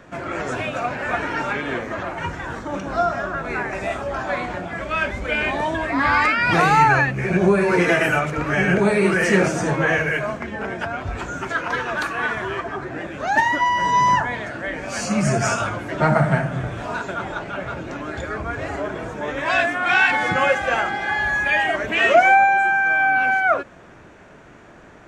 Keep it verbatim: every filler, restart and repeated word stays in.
Wait, wait, wait, wait just a minute. Jesus. All right.